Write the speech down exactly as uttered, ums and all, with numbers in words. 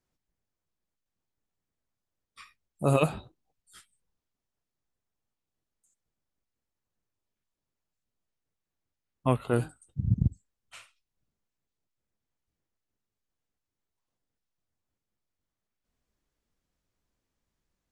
Aham. Ok.